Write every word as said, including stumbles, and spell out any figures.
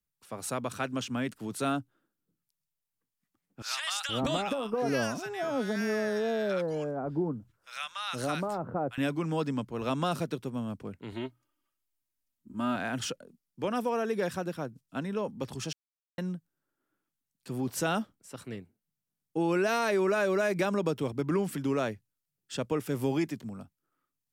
כפר סבא חד משמעית, קבוצה... רמה, לא, אז אני הגון. רמה אחת. אני הגון מאוד עם הפועל, רמה אחת יותר טובה מהפועל. בוא נעבור על הליגה אחד אחד. אני לא, בתחושה שאין קבוצה... סכנין. אולי, אולי, אולי, גם לא בטוח, בבלומפילד אולי, שהפועל פבוריטית מולה.